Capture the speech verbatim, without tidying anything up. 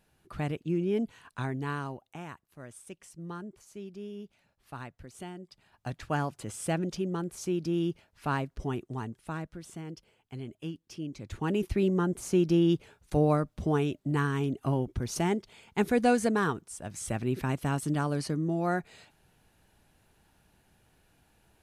Credit Union are now at, for a six-month C D, five percent, a twelve to seventeen-month C D, five point one five percent, and an eighteen to twenty-three-month C D, four point nine zero percent. And for those amounts of seventy-five thousand dollars or more,